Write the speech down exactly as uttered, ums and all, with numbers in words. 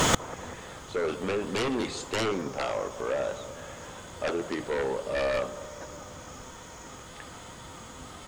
So it was mainly staying power for us. Other people uh,